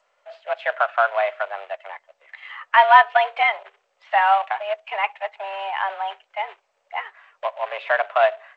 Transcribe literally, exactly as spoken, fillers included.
What's your preferred way for them to connect with you? I love LinkedIn, so okay. Please connect with me on LinkedIn. Yeah. Well, we'll be sure to put